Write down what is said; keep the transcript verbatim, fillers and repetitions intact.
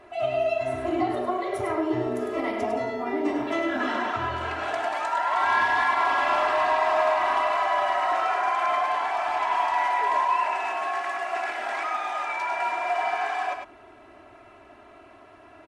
If he doesn't want to tell me, then I don't want to know.